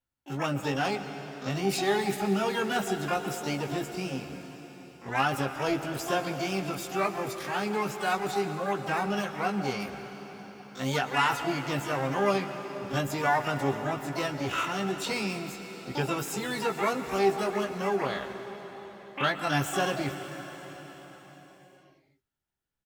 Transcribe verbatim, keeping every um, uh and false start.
Wednesday night, and he shared a familiar message about the state of his team. The Lions have played through seven games of struggles trying to establish a more dominant run game. And yet last week against Illinois, the Penn State offense was once again behind the chains because of a series of run plays that went nowhere. Franklin has said it before.